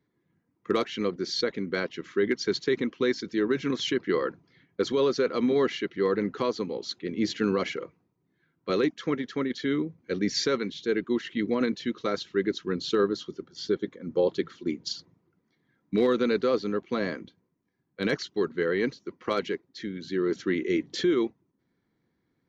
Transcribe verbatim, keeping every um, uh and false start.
Production of this second batch of frigates has taken place at the original shipyard, as well as at Amur shipyard in Komsomolsk in eastern Russia. By late twenty twenty-two, at least seven Sterigushki one and two class frigates were in service with the Pacific and Baltic fleets. More than a dozen are planned. An export variant, the Project two zero three eight two,